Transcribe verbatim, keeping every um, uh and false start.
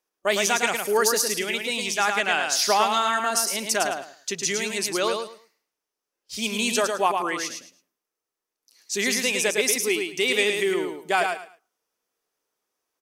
Right? He's not going to force us to do anything. He's not going to strong-arm us into to doing his will. He needs our cooperation. So here's the thing, is that basically David, who got